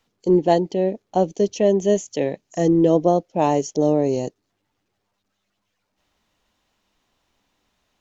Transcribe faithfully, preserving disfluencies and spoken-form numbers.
inventor of the transistor and Nobel Prize laureate.